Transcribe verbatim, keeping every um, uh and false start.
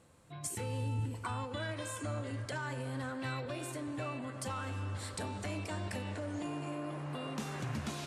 See, our word is slowly dying. I'm not wasting no more time. Don't think I could believe you.